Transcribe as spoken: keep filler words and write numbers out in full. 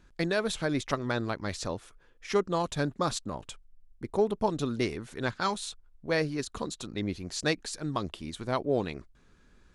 A nervous, highly strung man like myself should not, and must not, be called upon to live in a house where he is constantly meeting snakes and monkeys without warning.